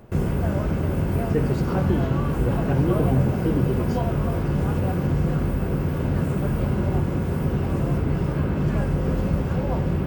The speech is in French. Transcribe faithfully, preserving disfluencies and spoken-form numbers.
Cette stratégie leur a permis de remporter les élections.